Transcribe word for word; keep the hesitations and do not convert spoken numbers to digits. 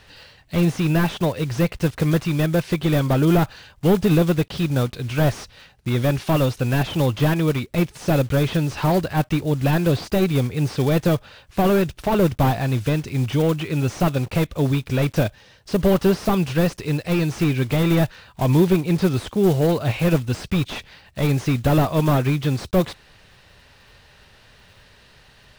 A N C National Executive Committee member Fikile Mbalula will deliver the keynote address. The event follows the National January eighth celebrations held at the Orlando Stadium in Soweto, followed, followed by an event in George in the Southern Cape a week later. Supporters, some dressed in A N C regalia, are moving into the school hall ahead of the speech. A N C Dullah Omar region spokesperson